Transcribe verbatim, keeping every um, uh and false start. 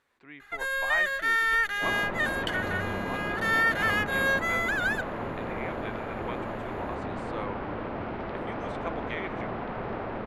three, four, five teams will just one loss. And then one or two losses. So if you lose a couple games, you